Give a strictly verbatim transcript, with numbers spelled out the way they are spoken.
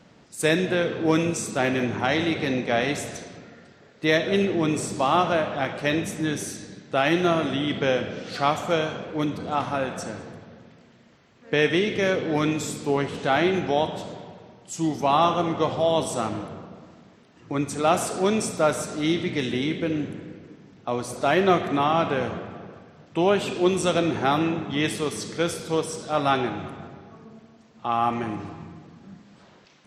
Sende uns deinen Heiligen Geist, der in uns wahre Erkenntnis deiner Liebe schaffe und erhalte. Bewege uns durch dein Wort zu wahrem Gehorsam und lass uns das ewige Leben aus deiner Gnade durch unseren Herrn Jesus Christus erlangen. Amen.